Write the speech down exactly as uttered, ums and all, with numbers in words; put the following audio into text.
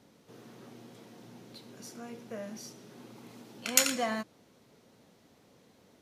just like this, and then